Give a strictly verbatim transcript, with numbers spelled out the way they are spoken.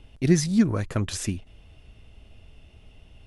It is you I come to see."